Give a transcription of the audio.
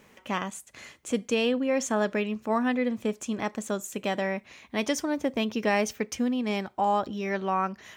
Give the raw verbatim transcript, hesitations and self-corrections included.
Cast. Today we are celebrating four hundred fifteen episodes together, and I just wanted to thank you guys for tuning in all year long,